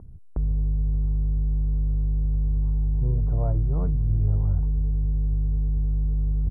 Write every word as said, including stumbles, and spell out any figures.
Не твое дело.